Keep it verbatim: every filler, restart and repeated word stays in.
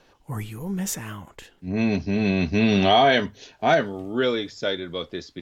or you'll miss out. Mm-hmm, mm-hmm. I am I am really excited about this